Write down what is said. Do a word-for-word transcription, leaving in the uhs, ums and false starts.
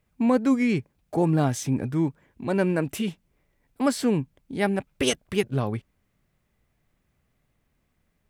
ꯃꯗꯨꯒꯤ ꯀꯣꯝꯂꯥꯁꯤꯡ ꯑꯗꯨ ꯃꯅꯝ ꯅꯝꯊꯤ ꯑꯃꯁꯨꯡ ꯌꯥꯝꯅ ꯄꯦꯠ-ꯄꯦꯠ ꯂꯥꯎꯏ꯫